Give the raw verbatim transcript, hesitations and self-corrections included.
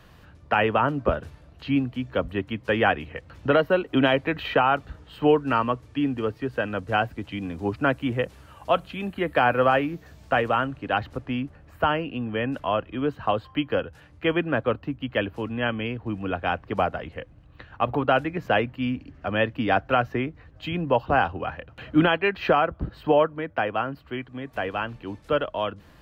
Taiwan पर चीन की कब्जे की तैयारी है। दरअसल यूनाइटेड शार्प स्वॉर्ड नामक तीन दिवसीय सैन्य अभ्यास की चीन ने घोषणा की है और चीन की यह कार्रवाई ताइवान की राष्ट्रपति साई इंग-वेन और US house speaker Kevin McCarthy की कैलिफोर्निया में हुई मुलाकात के बाद आई है। आपको बता दें कि साई की अमेरिकी यात्रा से चीन बौखलाया हुआ है। यूनाइटेड शार्प स्वॉर्ड में ताइवान स्ट्रेट में ताइवान के उत्तर और